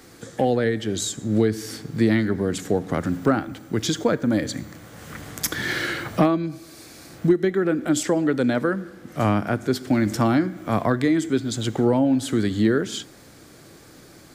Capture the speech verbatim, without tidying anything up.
all ages with the Angry Birds four-quadrant brand, which is quite amazing. Um, we're bigger than, and stronger than ever uh, at this point in time. Uh, our games business has grown through the years.